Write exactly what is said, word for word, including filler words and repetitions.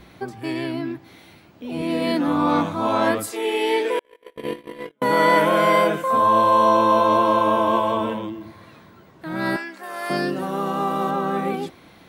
Him in our hearts he liveth on, and the light